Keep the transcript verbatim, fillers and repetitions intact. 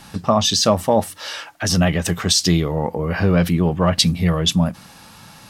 pass yourself off as an Agatha Christie or, or whoever your writing heroes might be.